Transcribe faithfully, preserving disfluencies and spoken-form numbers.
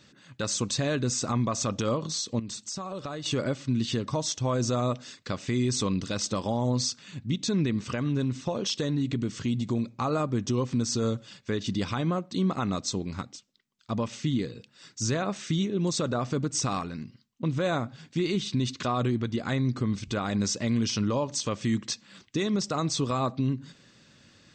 Das Hotel des Ambassadeurs und zahlreiche öffentliche Kosthäuser, Cafés und Restaurants bieten dem Fremden vollständige Befriedigung aller Bedürfnisse, welche die Heimat ihm anerzogen hat. Aber viel, sehr viel muss er dafür bezahlen. Und wer, wie ich, nicht gerade über die Einkünfte eines englischen Lords verfügt, dem ist anzuraten,